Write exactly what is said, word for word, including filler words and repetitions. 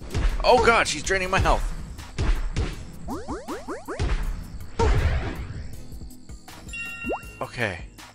Oh god, she's draining my health. Okay.